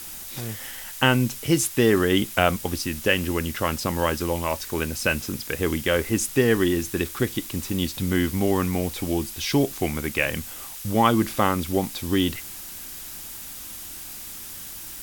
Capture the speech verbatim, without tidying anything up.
Mm. And his theory, um, obviously the danger when you try and summarise a long article in a sentence, but here we go. His theory is that if cricket continues to move more and more towards the short form of the game, why would fans want to read